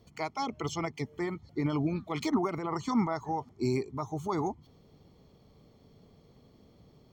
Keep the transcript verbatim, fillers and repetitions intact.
rescatar personas que estén en algún cualquier lugar de la región bajo, eh, bajo fuego.